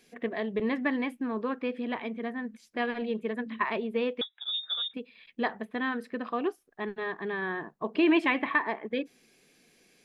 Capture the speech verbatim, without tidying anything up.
تبقى بالنسبة للناس الموضوع تافه، لا انت لازم تشتغلي، انت لازم تحققي ذاتك. لا بس انا مش كده خالص. انا انا اوكي ماشي، عايزه احقق ذاتي